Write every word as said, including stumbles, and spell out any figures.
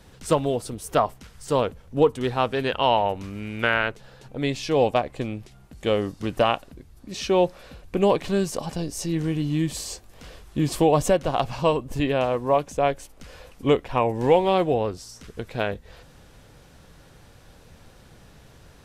some awesome stuff. So, what do we have in it? Oh, man. I mean, sure, that can go with that. Sure. Binoculars, I don't see really use useful. I said that about the uh, rucksacks. Look how wrong I was. Okay.